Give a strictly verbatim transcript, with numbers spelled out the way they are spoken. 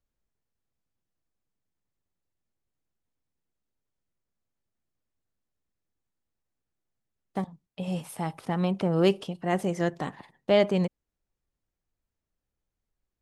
Ta- Exactamente, uy, qué frase sota. Pero tiene,